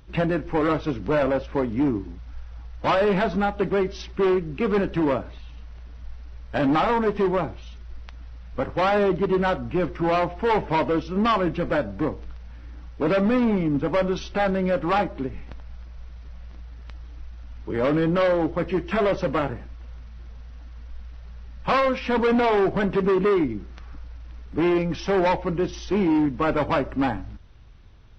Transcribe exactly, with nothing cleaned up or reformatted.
intended for us as well as for you. Why has not the Great Spirit given it to us? And not only to us, but why did he not give to our forefathers the knowledge of that book, with a means of understanding it rightly? We only know what you tell us about it. How shall we know when to believe, being so often deceived by the white man?